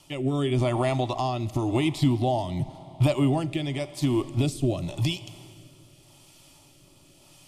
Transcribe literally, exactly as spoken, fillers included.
get worried as I rambled on for way too long that we weren't going to get to this one. The